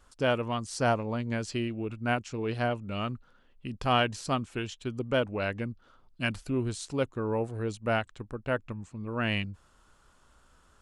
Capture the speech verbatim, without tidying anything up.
Instead of unsaddling as he would naturally have done, he tied Sunfish to the bed wagon and threw his slicker over his back to protect him from the rain.